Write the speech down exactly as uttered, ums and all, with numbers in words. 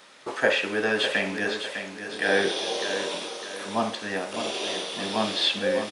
Put pressure with those fingers, go, go from one to the other in one smooth